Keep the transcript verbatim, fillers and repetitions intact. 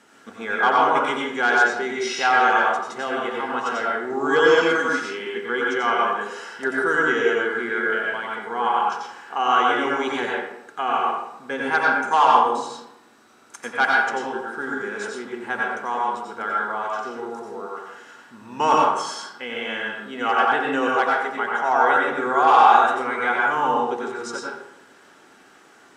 here. I wanted to give you guys a big shout out to tell you how much I really appreciate the great job that your crew did over here at my garage. Uh, you know, we had uh, been having problems. In fact, I told your crew this. We've been having problems with our garage door for months. And, you know, I didn't know if I could get my car in the garage when I got home because it was such a